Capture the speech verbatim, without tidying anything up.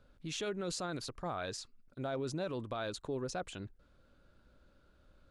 He showed no sign of surprise, and I was nettled by his cool reception.